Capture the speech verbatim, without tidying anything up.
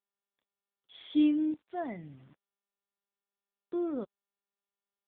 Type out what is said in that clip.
兴奋，饿。